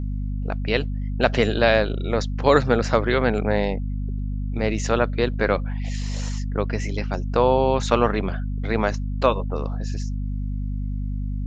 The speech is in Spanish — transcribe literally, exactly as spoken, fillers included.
la piel. La piel, la- los poros me los abrió, me, me, me erizó la piel, pero creo que sí le faltó solo rima. Rima es todo, todo. Ese es